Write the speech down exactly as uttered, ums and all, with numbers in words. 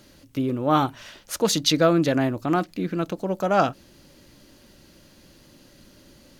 っていうのは少し違うんじゃないのかなっていうふうなところから